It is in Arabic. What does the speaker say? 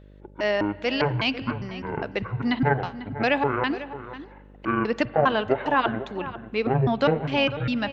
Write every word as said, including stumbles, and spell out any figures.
آه، فيلا هناك بن- بنحب ان احنا نعبرها عن بتبقى على البحر على طول، بيبقى الموضوع هادي، ما